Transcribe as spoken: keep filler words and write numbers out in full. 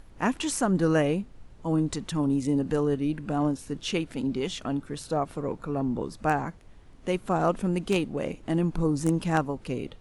After some delay, owing to Tony's inability to balance the chafing dish on Cristoforo Colombo's back, they filed from the gateway, an imposing cavalcade.